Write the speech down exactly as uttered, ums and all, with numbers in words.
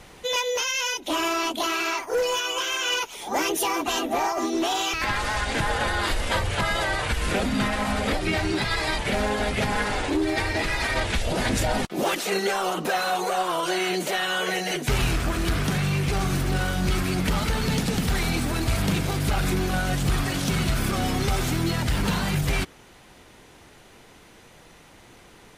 Mama Gaga, ooh la la, want your bedroom man. What you know about rolling down in the deep? When your brain goes numb, you can call them mental freeze. When these people talk too much with that shit in slow motion, yeah, I feel